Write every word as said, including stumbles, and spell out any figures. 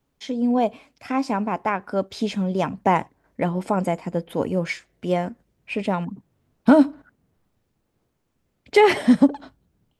是因为他想把大哥劈成两半，然后放在他的左右手边，是这样吗？啊，这